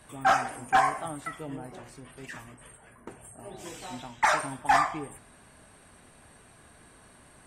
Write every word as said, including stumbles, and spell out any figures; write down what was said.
专业，我觉得当然是对我们来讲是非常呃，非常非常方便。